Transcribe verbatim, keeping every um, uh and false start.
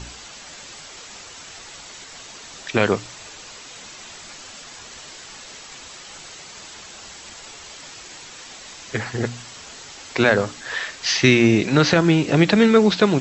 Claro, claro. Sí, no sé, a mí, a mí también me gusta mucho.